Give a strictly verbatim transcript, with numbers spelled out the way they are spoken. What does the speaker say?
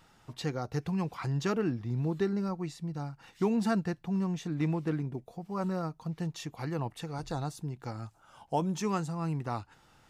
업체가 대통령 관저를 리모델링하고 있습니다. 용산 대통령실 리모델링도 코바나 컨텐츠 관련 업체가 하지 않았습니까? 엄중한 상황입니다.